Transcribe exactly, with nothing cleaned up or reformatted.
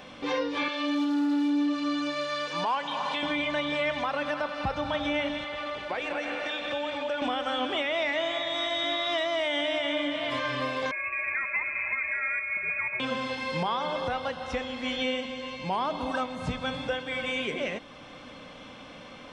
மாணிக்க வீணையே மரகத பதுமையே வைரத்தில் தோய்ந்த மனமே மாதவ செல்வியே மாதுளம் சிவந்த விழியே